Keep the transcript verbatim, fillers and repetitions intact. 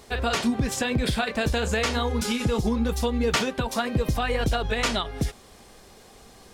Rapper, du bist ein gescheiterter Sänger und jede Runde von mir wird auch ein gefeierter Banger.